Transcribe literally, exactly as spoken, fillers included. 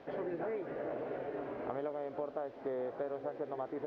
A mí lo que me importa es que Pedro Sánchez no matice